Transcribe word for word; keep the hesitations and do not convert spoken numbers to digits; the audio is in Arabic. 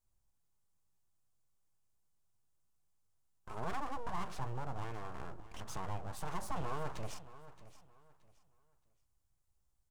وانا بحب الاكشن برضه يعني، كانت سعرية بس حاسة ان هو كليشيه.